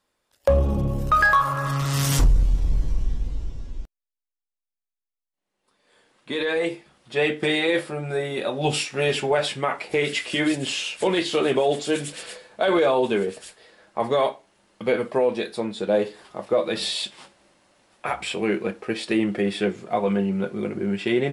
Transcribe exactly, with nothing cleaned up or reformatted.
G'day, J P here from the illustrious Westmac H Q in sunny sunny Bolton. How are we all doing? I've got a bit of a project on today. I've got this absolutely pristine piece of aluminium that we're going to be machining.